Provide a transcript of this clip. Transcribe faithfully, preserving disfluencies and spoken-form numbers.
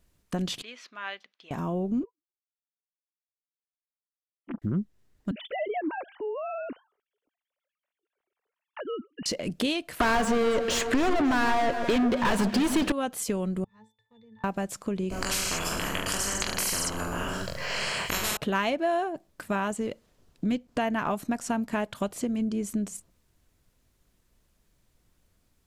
Dann schließ mal die Augen. Mhm. Und stell dir mal vor, also geh quasi, spüre mal in, also die Situation, du hast vor den Arbeitskollegen. Bleibe quasi mit deiner Aufmerksamkeit trotzdem in diesen